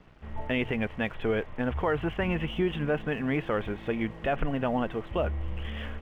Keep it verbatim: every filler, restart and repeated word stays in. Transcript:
anything that's next to it. And of course, this thing is a huge investment in resources, so you definitely don't want it to explode.